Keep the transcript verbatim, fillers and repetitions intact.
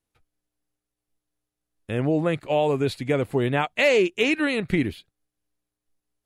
And we'll link all of this together for you. Now, A, Adrian Peterson